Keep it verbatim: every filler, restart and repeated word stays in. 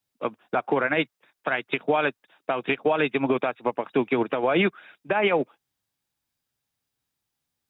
د کورنۍ تریخوالی تاوتریخوالی چې موږ تاسو په پښتو کې ورته وایو دا یو